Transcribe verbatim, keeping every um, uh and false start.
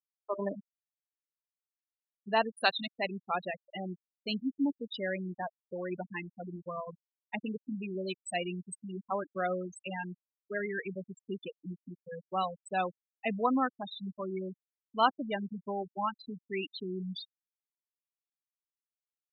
Totally. That is such an exciting project, and thank you so much for sharing that story behind Hub in the World. I think it's going to be really exciting to see how it grows and where you're able to take it in the future as well. So I have one more question for you. Lots of young people want to create change